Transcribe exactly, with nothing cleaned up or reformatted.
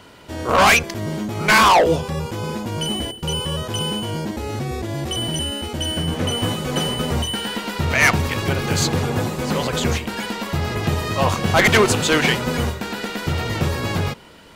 Right now! Bam, getting good at this. It smells like sushi. Ugh, I could do with some sushi.